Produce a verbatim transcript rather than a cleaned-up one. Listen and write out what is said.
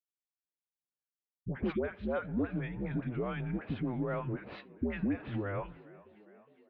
When the web's not living in the divine and mystical realm, it's in this realm.